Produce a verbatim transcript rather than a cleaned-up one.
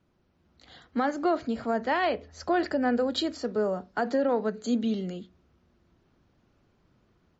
Мозгов не хватает? Сколько надо учиться было, а ты робот дебильный!